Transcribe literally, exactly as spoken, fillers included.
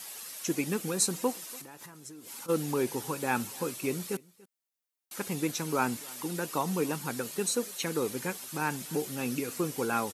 Chủ tịch nước Nguyễn Xuân Phúc đã tham dự hơn mười cuộc hội đàm, hội kiến tiếp. Các thành viên trong đoàn cũng đã có mười lăm hoạt động tiếp xúc, trao đổi với các ban, bộ ngành địa phương của Lào.